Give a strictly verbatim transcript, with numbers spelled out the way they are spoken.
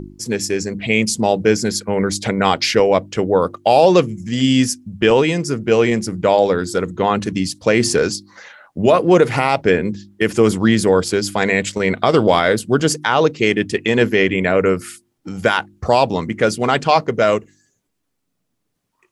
businesses and paying small business owners to not show up to work. All of these billions of billions of dollars that have gone to these places, what would have happened if those resources, financially and otherwise, were just allocated to innovating out of that problem? Because when I talk about